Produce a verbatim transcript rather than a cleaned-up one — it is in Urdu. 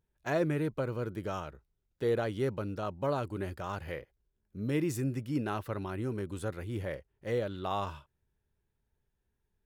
اے میرے پروردگار! تیرا یہ بندہ بڑا گنہگار ہے، میری زندگی نافرمانیوں میں گزر رہی ہے، اے اللہ!